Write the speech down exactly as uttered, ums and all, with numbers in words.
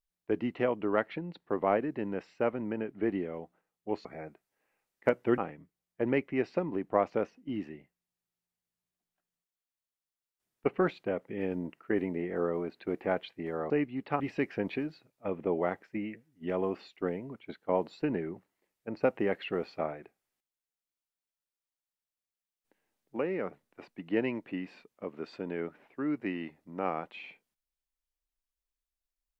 The detailed directions provided in this seven minute video will ahead, cut through time, and make the assembly process easy. The first step in creating the arrow is to attach the arrow. Save you twenty-six inches of the waxy yellow string, which is called sinew, and set the extra aside. Lay a, this beginning piece of the sinew through the notch